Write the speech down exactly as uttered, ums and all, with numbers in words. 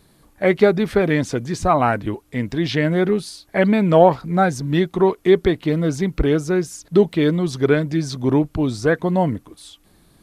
é que a diferença de salário entre gêneros é menor nas micro e pequenas empresas do que nos grandes grupos econômicos.